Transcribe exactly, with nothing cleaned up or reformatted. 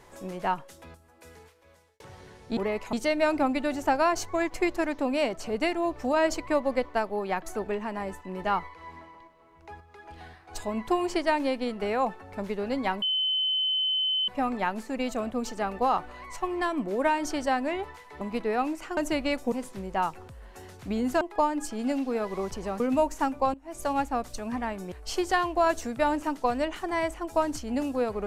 있습니다. 올해 이재명 경기도지사가 십오일 트위터를 통해 제대로 부활시켜보겠다고 약속을 하나 했습니다. 전통시장 얘기인데요. 경기도는 양평 양수리 전통시장과 성남 모란시장을 경기도형 상세계 고했습니다. 민선권 진흥구역으로 지정 골목 상권 활성화 사업 중 하나입니다. 시장과 주변 상권을 하나의 상권 진흥구역으로